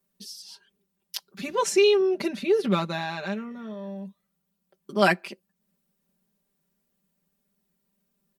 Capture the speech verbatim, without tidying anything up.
People seem confused about that. I don't know. Look,